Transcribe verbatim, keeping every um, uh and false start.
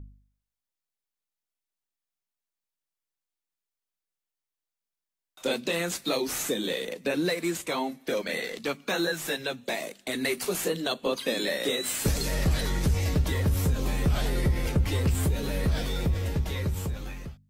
The dance flow silly, the ladies gon' feel me. The fellas in the back, and they twisting up a filly. Get silly, get silly, get silly.